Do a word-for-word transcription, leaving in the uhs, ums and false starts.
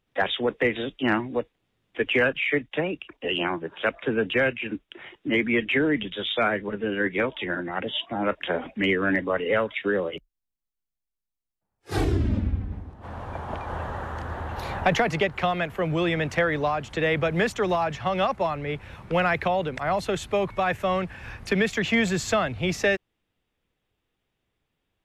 that's what they, you know, what the judge should take. You know, it's up to the judge and maybe a jury to decide whether they're guilty or not. It's not up to me or anybody else, really. I tried to get comment from William and Terry Lodge today, but Mister Lodge hung up on me when I called him. I also spoke by phone to Mister Hughes' son. He said